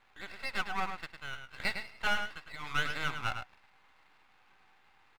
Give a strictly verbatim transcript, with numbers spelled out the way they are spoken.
J'essaie d'avoir cette résistance et on me gère là.